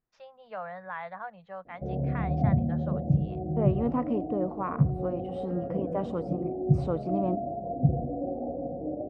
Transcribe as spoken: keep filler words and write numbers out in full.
心里有人来，然后你就赶紧看一下你的手机。对，因为它可以对话，所以就是你可以在手机手机那边。